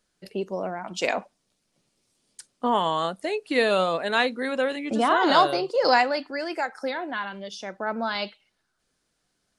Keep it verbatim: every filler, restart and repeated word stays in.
people around you. Aw, thank you. And I agree with everything you just yeah, said. Yeah, no, thank you. I like really got clear on that on this trip where I'm like,